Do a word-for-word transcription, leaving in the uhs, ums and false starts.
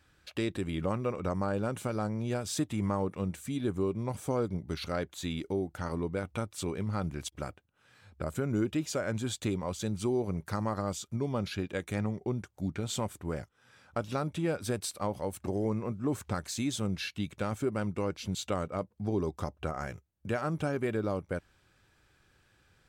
Städte wie London oder Mailand verlangen ja City-Maut und viele würden noch folgen, beschreibt C E O Carlo Bertazzo im Handelsblatt. Dafür nötig sei ein System aus Sensoren, Kameras, Nummernschilderkennung und guter Software. Atlantia setzt auch auf Drohnen und Lufttaxis und stieg dafür beim deutschen Start-up Volocopter ein. Der Anteil werde laut Bertazzo